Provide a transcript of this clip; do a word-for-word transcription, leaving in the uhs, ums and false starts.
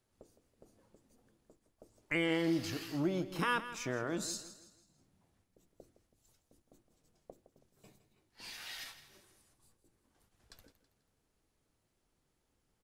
and recaptures